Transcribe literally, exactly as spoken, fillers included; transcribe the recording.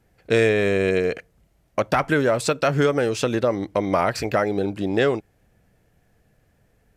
Øh, og der blev jeg så der hører man jo så lidt om, om Marx en gang imellem blive nævnt.